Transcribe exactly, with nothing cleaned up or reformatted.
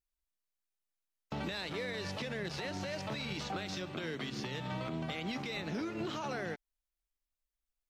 Now here is Kenner's S S B Smash Up Derby set, and you can hoot and holler.